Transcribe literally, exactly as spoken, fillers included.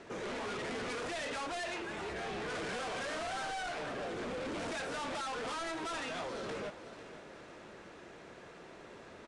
Yeah, y'all ready? You got something about earning money.